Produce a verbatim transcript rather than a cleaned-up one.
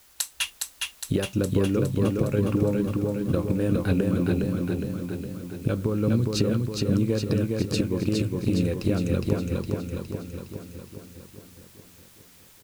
Yat labolo ma pote dwong dok nen alum alum. Labolo mucek nyige adek kicibogi i nget yat labolo.